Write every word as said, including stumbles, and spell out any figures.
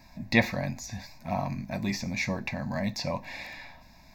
difference, um, at least in the short term, right? So